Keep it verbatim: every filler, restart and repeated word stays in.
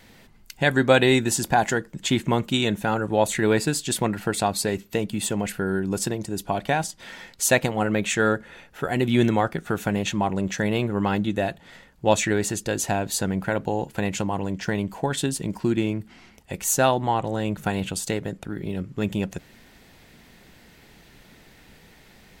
Hey everybody, this is Patrick, the Chief Monkey and founder of Wall Street Oasis. Just wanted to first off say thank you so much for listening to this podcast. Second, wanted to make sure for any of you in the market for financial modeling training, to remind you that Wall Street Oasis does have some incredible financial modeling training courses, including Excel modeling, financial statement through, you know, linking up the